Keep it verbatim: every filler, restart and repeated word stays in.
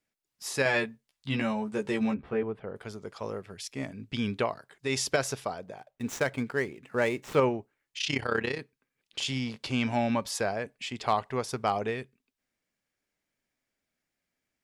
said, you know, that they wouldn't play with her because of the color of her skin being dark. They specified that in second grade, right? So she heard it. She came home upset. She talked to us about it.